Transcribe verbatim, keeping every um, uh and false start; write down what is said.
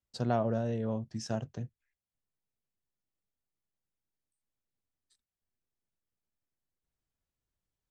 a la hora de bautizarte.